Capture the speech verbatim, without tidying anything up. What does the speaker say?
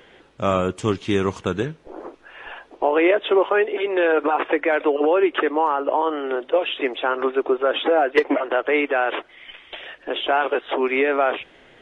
ترکیه رخ داده؟ واقعیت رو بخواین این بحث گرد و غباری که ما الان داشتیم چند روز گذشته از یک منطقه‌ای در شرق سوریه و